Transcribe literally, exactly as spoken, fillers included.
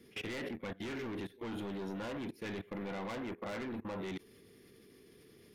поощрять и поддерживать использование знаний в целях формирования правильных моделей